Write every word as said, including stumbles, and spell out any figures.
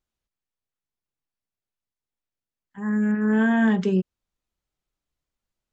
อ่าดี